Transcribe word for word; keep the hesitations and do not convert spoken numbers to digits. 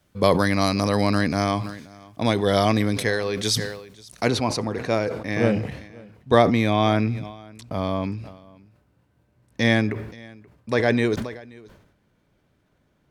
about bringing on another one right now. I'm like, bro, I don't even care. Like, just I just want somewhere to cut, and right. brought me on, um, and like I knew it was like I knew it was